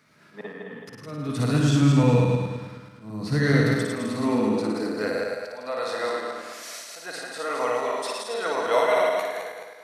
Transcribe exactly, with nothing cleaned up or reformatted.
네. 북한도 자존심은 뭐 어, 세계 대체로 서러운 상태인데,